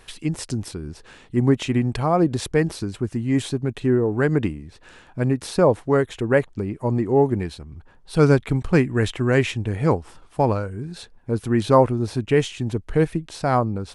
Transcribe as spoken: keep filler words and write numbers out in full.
instances in which it entirely dispenses with the use of material remedies and itself works directly on the organism, so that complete restoration to health follows as the result of the suggestions of perfect soundness